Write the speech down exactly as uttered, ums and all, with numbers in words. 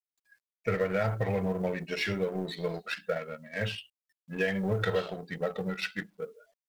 Treballà per la normalització de l'ús de l'occità aranès, llengua que va cultivar com a escriptora.